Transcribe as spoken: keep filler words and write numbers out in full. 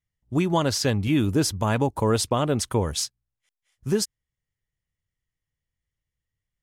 we want to send you this Bible correspondence course. This